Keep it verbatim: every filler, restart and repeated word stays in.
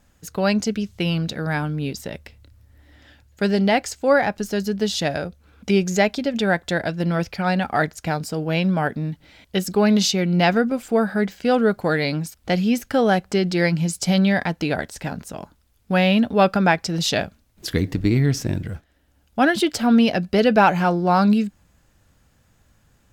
is going to be themed around music. For the next four episodes of the show, the executive director of the North Carolina Arts Council, Wayne Martin, is going to share never-before-heard field recordings that he's collected during his tenure at the Arts Council. Wayne, welcome back to the show. It's great to be here, Sandra. Why don't you tell me a bit about how long you've